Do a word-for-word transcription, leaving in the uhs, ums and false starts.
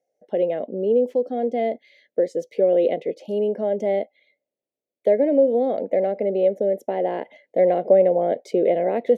putting out meaningful content versus purely entertaining content, they're going to move along. They're not going to be influenced by that. They're not going to want to interact with